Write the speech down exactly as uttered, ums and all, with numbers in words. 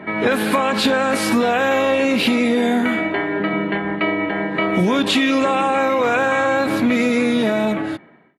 If I just lay here, would you lie with me?